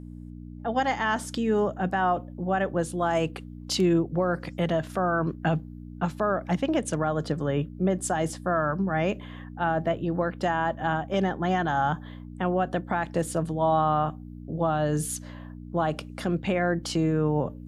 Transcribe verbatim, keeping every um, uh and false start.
I want to ask you about what it was like to work at a firm, a, a firm, I think it's a relatively mid-sized firm, right, uh, that you worked at uh, in Atlanta, and what the practice of law was like compared to